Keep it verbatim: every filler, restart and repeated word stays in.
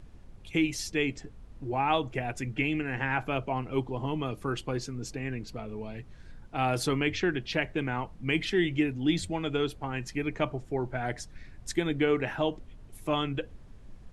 K-State Wildcats, a game and a half up on Oklahoma, first place in the standings, by the way. Uh, so make sure to check them out. Make sure you get at least one of those pints, get a couple four packs. It's going to go to help fund